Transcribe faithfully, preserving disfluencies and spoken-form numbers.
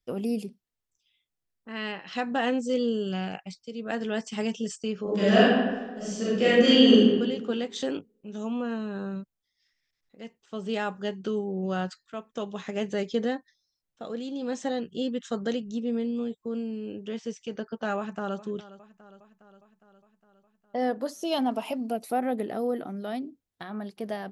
قوليلي. آه، حابة أنزل آه، أشتري بقى دلوقتي حاجات للصيف وكده. بس بجد ال... كل الكوليكشن اللي هما حاجات فظيعة بجد، وكروب توب وحاجات زي كده. فقوليلي مثلا ايه بتفضلي تجيبي منه يكون دريسز كده قطعة واحدة على طول. أه بصي انا بحب اتفرج الاول اونلاين، اعمل كده